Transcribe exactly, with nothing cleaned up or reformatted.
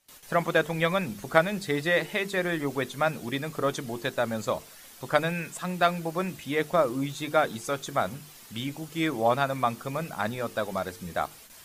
트럼프 대통령은 북한은 제재 해제를 요구했지만 우리는 그러지 못했다면서 북한은 상당 부분 비핵화 의지가 있었지만 미국이 원하는 만큼은 아니었다고 말했습니다.